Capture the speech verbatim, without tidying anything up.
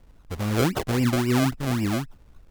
If I won't stay in the room for you,